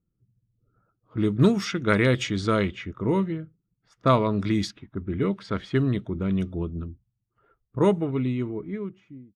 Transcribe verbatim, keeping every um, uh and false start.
Хлебнувши горячей заячьей крови, стал английский кобелек совсем никуда не годным. Пробовали его и учить.